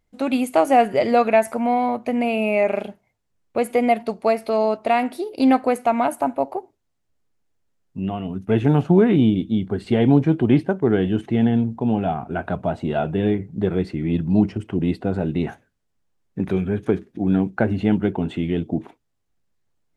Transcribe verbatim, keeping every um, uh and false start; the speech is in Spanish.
turista, o sea, logras como tener, pues tener tu puesto tranqui y no cuesta más tampoco. No, no, el precio no sube y, y pues sí hay mucho turista, pero ellos tienen como la, la capacidad de, de recibir muchos turistas al día. Entonces, pues uno casi siempre consigue el cupo.